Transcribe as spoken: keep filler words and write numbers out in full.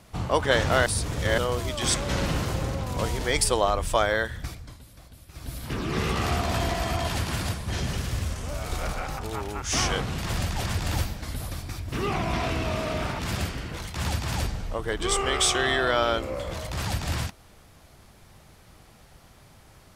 Okay, alright. So he just... Oh, he makes a lot of fire. Oh, shit. Okay, just make sure you're on...